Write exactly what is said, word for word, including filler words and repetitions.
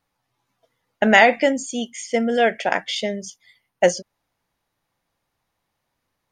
Americans seek similar attractions as well.